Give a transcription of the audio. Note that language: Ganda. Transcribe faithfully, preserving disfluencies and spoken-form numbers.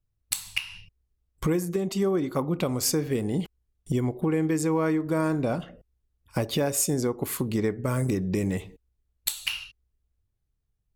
Pulezidenti Yoweri Kaguta Museveni ye mukulembeze wa Uganda akyasinze okufugira ebbanga eddene.